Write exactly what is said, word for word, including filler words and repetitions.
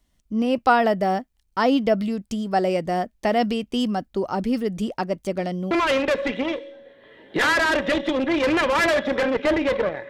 ನೇಪಾಳದ ಐಡಬ್ಲ್ಯೂಟಿ ವಲಯದ ತರಬೇತಿ ಮತ್ತು ಅಭಿವೃದ್ಧಿ ಅಗತ್ಯಗಳನ್ನು